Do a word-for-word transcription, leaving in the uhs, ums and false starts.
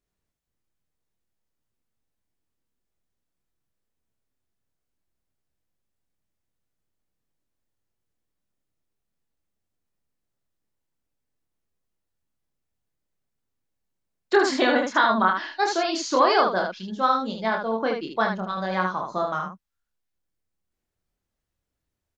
就是因为这样吗？那所以所有的瓶装饮料都会比罐装的要好喝吗？